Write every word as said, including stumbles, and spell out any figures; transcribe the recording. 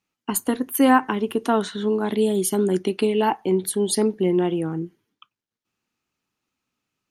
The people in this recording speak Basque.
Aztertzea ariketa osasungarria izan daitekeela entzun zen plenarioan.